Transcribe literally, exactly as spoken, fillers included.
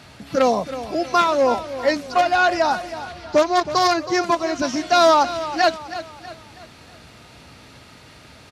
Un mago entró al área, tomó todo el tiempo que necesitaba. La...